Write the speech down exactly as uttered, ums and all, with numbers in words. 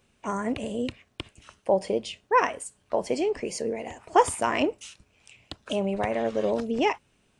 on a voltage rise, voltage increase. So we write a plus sign, and we write our little V X.